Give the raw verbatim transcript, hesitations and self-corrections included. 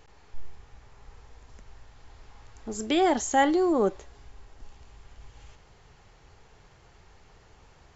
сбер салют